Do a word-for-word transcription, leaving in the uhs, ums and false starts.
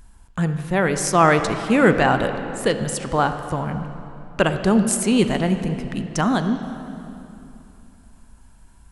"I'm very sorry to hear about it," said Mister Blackthorn, "but I don't see that anything can be done."